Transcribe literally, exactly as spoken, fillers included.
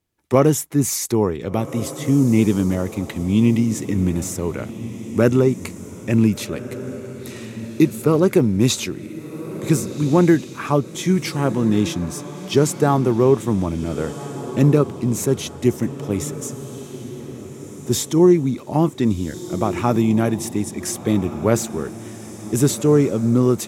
brought us this story about these two Native American communities in Minnesota, Red Lake and Leech Lake. It felt like a mystery because we wondered how two tribal nations just down the road from one another end up in such different places. The story we often hear about how the United States expanded westward is a story of military